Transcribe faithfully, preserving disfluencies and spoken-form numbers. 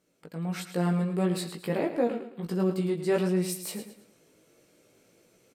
Потому что Минбелли все-таки рэпер. Вот эта вот ее дерзость